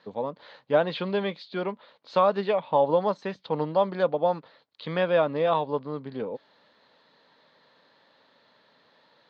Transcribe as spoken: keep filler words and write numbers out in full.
falan. Yani şunu demek istiyorum, sadece havlama ses tonundan bile babam kime veya neye havladığını biliyor.